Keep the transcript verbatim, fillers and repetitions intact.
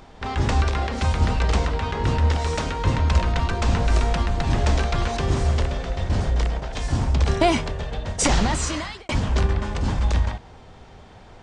ええ、邪魔しないで。